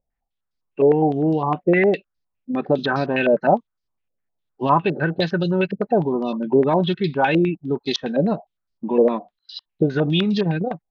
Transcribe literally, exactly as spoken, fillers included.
तो वो वहां पे, मतलब जहाँ रह रहा था, वहां पे घर कैसे बने हुए थे पता है? गुड़गांव में, गुड़गांव जो कि ड्राई लोकेशन है ना, गुड़गांव, तो जमीन जो है ना,